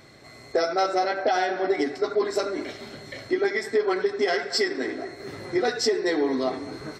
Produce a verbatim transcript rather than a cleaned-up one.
त्यांना जरा टायर मध्ये घेतलं पोलिसांनी की लगेच ते म्हणले ती आहे चेन्नईला, तिला चेन्नई वळून